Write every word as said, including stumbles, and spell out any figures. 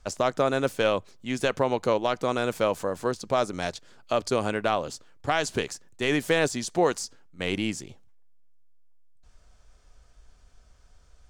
That's Locked On N F L. Use that promo code Locked On N F L for our first deposit match up to one hundred dollars. Prize Picks, daily fantasy sports made easy.